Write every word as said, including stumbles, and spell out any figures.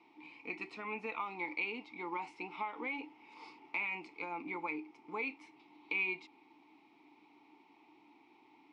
It determines it on your age, your resting heart rate, and um, your weight. Weight, age,